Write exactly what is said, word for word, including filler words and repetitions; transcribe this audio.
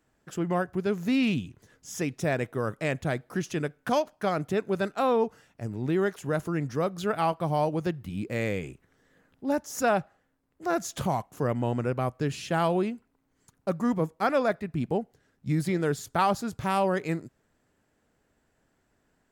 will be marked with a V. Satanic or anti-Christian occult content with an O, and lyrics referring drugs or alcohol with a D A. Let's, uh, let's talk for a moment about this, shall we? A group of unelected people using their spouse's power in